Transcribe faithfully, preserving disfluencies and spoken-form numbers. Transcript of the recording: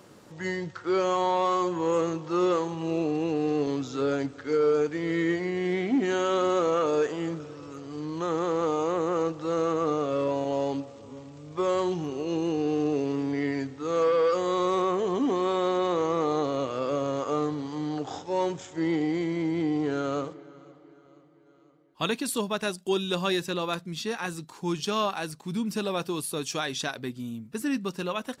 بك عبده زكريا إذ نادى ربه نداء خفيا. حالا که صحبت از قله های تلاوت میشه، از کجا، از کدوم تلاوت استاد شعیع بگیم؟ بذارید با تلاوت